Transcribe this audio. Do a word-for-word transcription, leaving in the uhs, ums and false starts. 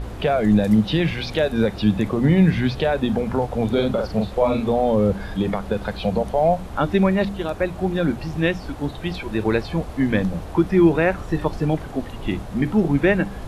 qu'à une amitié, jusqu'à des activités communes, jusqu'à des bons plans qu'on se donne parce qu'on se croise dans euh, les parcs d'attractions d'enfants. Un témoignage qui rappelle combien le business se construit sur des relations humaines. Côté horaire, c'est forcément plus compliqué. Mais pour Ruben,